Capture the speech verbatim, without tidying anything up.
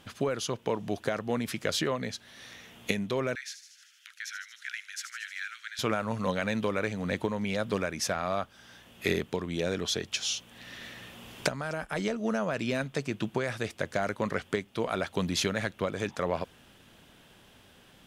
esfuerzos por buscar bonificaciones en dólares, porque sabemos que la inmensa mayoría de los venezolanos no gana en dólares en una economía dolarizada eh, por vía de los hechos. Tamara, ¿hay alguna variante que tú puedas destacar con respecto a las condiciones actuales del trabajo?